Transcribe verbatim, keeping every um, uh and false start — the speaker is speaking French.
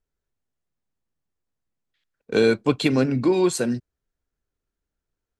Euh, Pokémon Go, ça me...